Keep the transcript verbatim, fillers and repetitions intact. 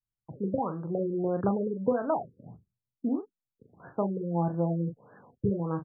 Bond, men de är börjat mm. som har bland annat